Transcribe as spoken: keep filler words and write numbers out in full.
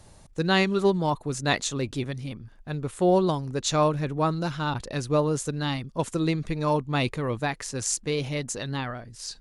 The name Little Mock was naturally given him, and before long the child had won the heart as well as the name of the limping old maker of axes, spearheads and arrows.